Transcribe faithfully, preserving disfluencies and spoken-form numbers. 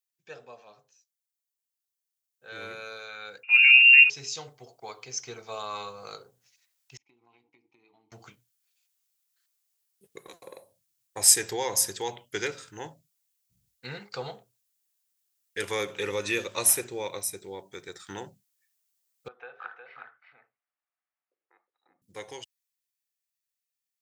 hyper bavarde. Euh, oui. Session, pourquoi? Qu'est-ce qu'elle va... Qu'est-ce qu'elle va répéter en boucle? Ah, c'est toi, c'est toi peut-être, non? Hmm, comment? Elle va, elle va dire assieds-toi, assieds-toi peut-être, non? Peut-être, peut-être. D'accord,